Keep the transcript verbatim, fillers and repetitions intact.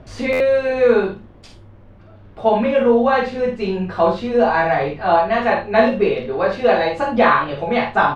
ชื่อผมไม่รู้ว่าชื่อจริงเขาชื่ออะไรเออน่าจะนฤเบศหรือว่าชื่ออะไรสักอย่างเนี่ยผมไม่อยากจำ